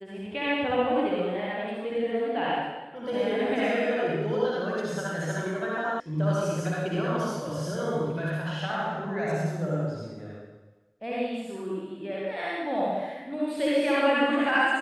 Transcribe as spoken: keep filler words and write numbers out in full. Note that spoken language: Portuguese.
Assim, porque, pelo amor de Deus, né, a gente precisa ajudar. Não tem é, toda noite essa essa menina vai estar então, assim, você vai criar uma situação que vai ficar chata por esses anos, entendeu? É isso, e é é bom, não sei se ela vai gostar